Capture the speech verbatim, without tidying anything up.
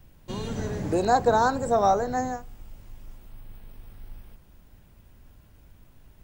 बिना करान के सवाल ही नहीं है।